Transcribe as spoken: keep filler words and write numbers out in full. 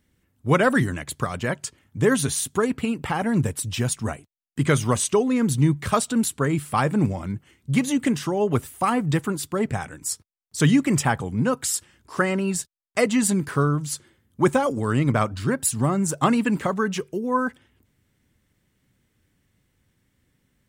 Whatever your next project, there's a spray paint pattern that's just right. Because Rust-Oleum's new Custom Spray five in one gives you control with five different spray patterns. So you can tackle nooks, crannies, edges, and curves without worrying about drips, runs, uneven coverage, or